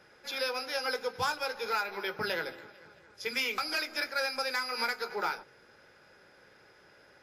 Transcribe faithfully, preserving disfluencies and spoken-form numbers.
வந்து எங்களுக்கு பால் வறுக்குகிறார் எங்களுடைய பிள்ளைகளுக்கு. சிந்தி பங்களித்திருக்கிறது என்பதை நாங்கள் மறக்க கூடாது.